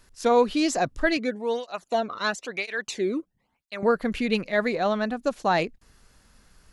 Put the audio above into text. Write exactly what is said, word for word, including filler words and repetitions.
So he's a pretty good rule of thumb astrogator too, and we're computing every element of the flight.